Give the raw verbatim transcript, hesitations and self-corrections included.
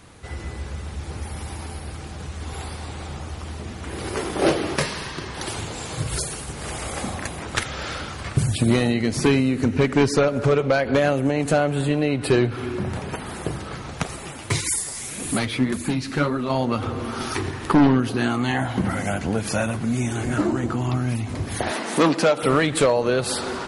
Again, you can see you can pick this up and put it back down as many times as you need to. Make sure your piece covers all the corners down there. I got to lift that up again. I got a wrinkle already. A little tough to reach all this.